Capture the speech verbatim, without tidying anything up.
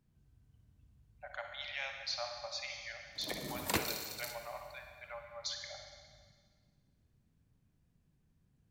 La capilla de San Basilio se encuentra en el extremo norte de la universidad.